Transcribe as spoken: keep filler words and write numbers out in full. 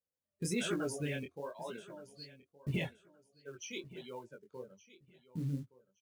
Because the issue was they had the core all year. Yeah, they were cheap, but you always had the core. Mm-hmm.